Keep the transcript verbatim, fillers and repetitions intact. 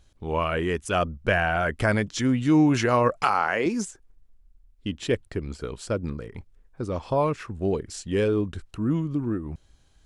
Why, it's a bear. Cannot you use your eyes? He checked himself suddenly, as a harsh voice yelled through the room.